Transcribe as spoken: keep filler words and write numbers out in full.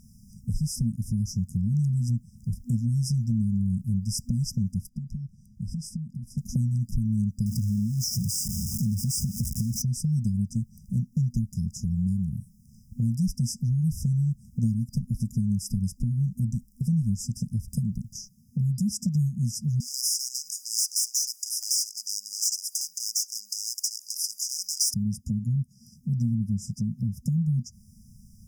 A history of Russian colonialism, of erasing the memory and displacement of people, a history of Ukrainian Crimean Tatar nations, and a history of cultural solidarity and intercultural memory. My guest is Rory Freeman, Director of Ukrainian Studies Program at the University of Cambridge. My guest today is Studies Program at the University of Cambridge.